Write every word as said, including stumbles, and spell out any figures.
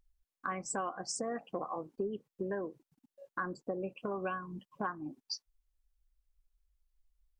I saw a circle of deep blue and the little round planet.